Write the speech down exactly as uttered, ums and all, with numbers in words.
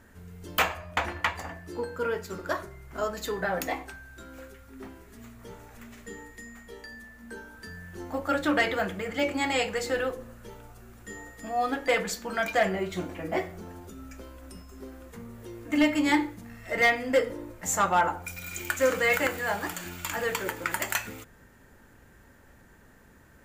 Cooker വെച്ച് കൊടുക്കുക. അതൊന്ന് ചൂടാവട്ടെ. കുക്കർ ചൂടായിട്ട് വന്നിട്ടുണ്ട്. ഇതിലേക്ക് ഞാൻ ഏകദേശം ഒരു മൂന്ന് ടേബിൾ സ്പൂണിനടുത്ത് എണ്ണ ഒഴിച്ചു കൊടുത്തിട്ടുണ്ട്. ഇതിലേക്ക് ഞാൻ രണ്ട് സവാള ചെറുതായിട്ട് അരിഞ്ഞതാണ് അത് ഇട്ട് കൊടുക്കുന്നുണ്ട്.